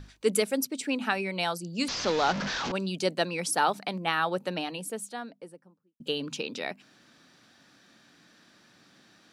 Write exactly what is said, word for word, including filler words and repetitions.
The difference between how your nails used to look when you did them yourself and now with the Mani system is a complete game changer.